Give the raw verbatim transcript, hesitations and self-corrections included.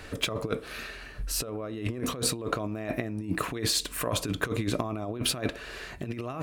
chocolate. So uh, yeah, you can get a closer look on that and the Quest frosted cookies on our website. And the last